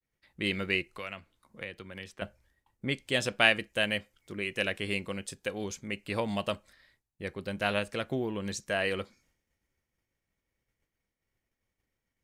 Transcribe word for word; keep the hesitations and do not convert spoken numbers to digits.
viime viikkoina, kun Eetu meni sitä mikkiänsä päivittäin, niin tuli itselläkin hinko nyt sitten uusi mikki hommata. Ja kuten tällä hetkellä kuuluu, niin sitä ei ole